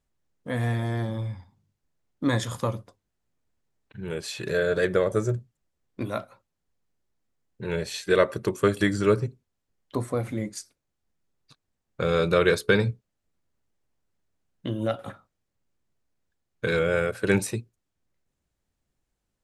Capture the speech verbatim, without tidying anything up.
آه ماشي، اخترت. ماشي. آه، اللعيب ده معتزل؟ لا. ماشي. بيلعب في التوب فايف ليجز دلوقتي؟ توب فايف ليجز. آه، دوري اسباني؟ لا. آه، فرنسي؟